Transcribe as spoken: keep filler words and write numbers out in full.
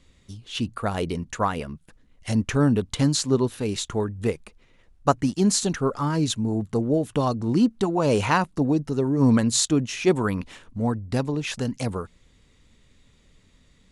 she cried in triumph, and turned a tense little face toward Vic. But the instant her eyes moved, the wolf dog leaped away half the width of the room and stood shivering, more devilish than ever.